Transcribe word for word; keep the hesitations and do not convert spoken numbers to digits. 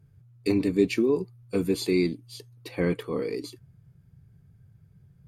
Individual overseas territories